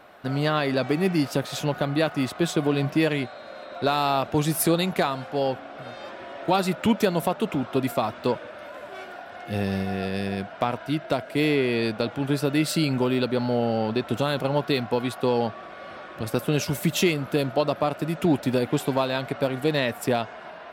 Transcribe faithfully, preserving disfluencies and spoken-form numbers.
Mihai, la Benedicak si sono cambiati spesso e volentieri la posizione in campo, quasi tutti hanno fatto tutto di fatto. Eh, partita che dal punto di vista dei singoli, l'abbiamo detto già nel primo tempo, ha visto prestazione sufficiente un po' da parte di tutti, e questo vale anche per il Venezia.